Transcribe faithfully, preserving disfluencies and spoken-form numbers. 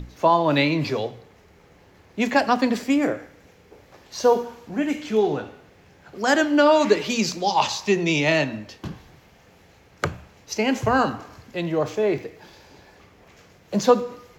fallen angel, you've got nothing to fear. So ridicule him. Let him know that he's lost in the end. Stand firm in your faith. And so